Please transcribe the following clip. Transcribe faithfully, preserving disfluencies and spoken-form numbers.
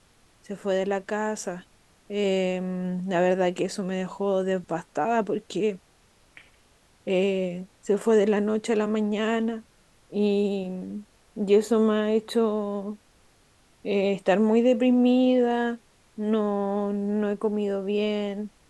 Se fue de la casa. Em, la verdad que eso me dejó devastada porque eh, se fue de la noche a la mañana y, y eso me ha hecho eh, estar muy deprimida, no, no he comido bien.